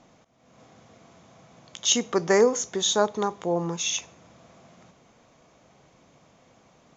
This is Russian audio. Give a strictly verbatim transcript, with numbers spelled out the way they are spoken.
чип и дейл спешат на помощь